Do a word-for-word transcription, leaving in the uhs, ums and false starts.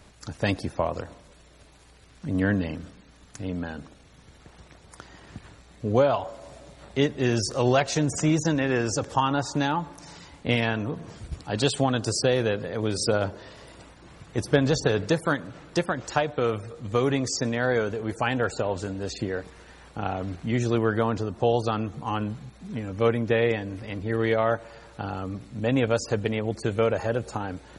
I thank you, Father. In your name, amen. Well, it is election season. It is upon us now. And I just wanted to say that it was, uh, it's been just a different, different type of voting scenario that we find ourselves in this year. Um, usually we're going to the polls on, on you know, voting day, and, and here we are. Um, many of us have been able to vote ahead of time